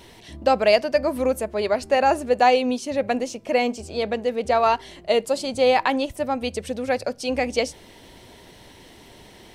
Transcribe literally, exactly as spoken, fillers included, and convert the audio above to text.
Dobra, ja do tego wrócę, ponieważ teraz wydaje mi się, że będę się kręcić i nie będę wiedziała, co się dzieje, a nie chcę wam, wiecie, przedłużać odcinka gdzieś.